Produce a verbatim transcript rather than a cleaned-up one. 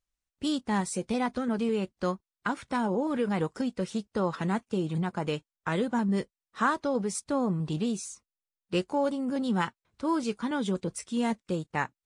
ピーター・セテラとのデュエット、アフターオールがろくいとヒットを放っている中で、アルバム、ハート・オブ・ストーンリリース。レコーディングには、当時彼女と付き合っていた、